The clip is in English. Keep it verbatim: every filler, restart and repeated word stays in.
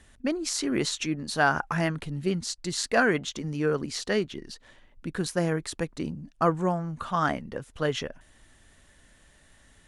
Many serious students are, I am convinced, discouraged in the early stages because they are expecting a wrong kind of pleasure.